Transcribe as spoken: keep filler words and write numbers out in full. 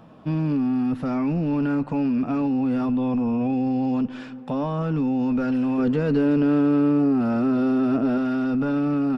ينفعونكم أو يضرون قالوا بل وجدنا آباءنا